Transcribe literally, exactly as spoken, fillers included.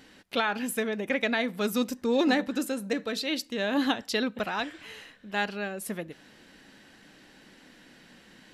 Clar, se vede. Cred că n-ai văzut tu, n-ai putut să-ți depășești acel prag, dar se vede.